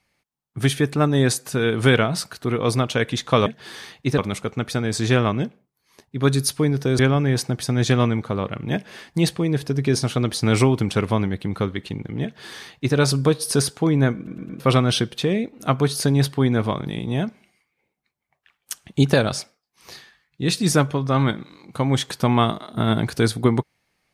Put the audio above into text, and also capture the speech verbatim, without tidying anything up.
wyświetlany jest wyraz, który oznacza jakiś kolor i ten na przykład napisany jest zielony i bodziec spójny to jest zielony, jest napisany zielonym kolorem, nie? Niespójny wtedy, kiedy jest na przykład napisane żółtym, czerwonym, jakimkolwiek innym, nie? I teraz bodźce spójne wytwarzane szybciej, a bodźce niespójne wolniej, nie? I teraz, jeśli zapodamy komuś, kto ma, kto jest w głębokim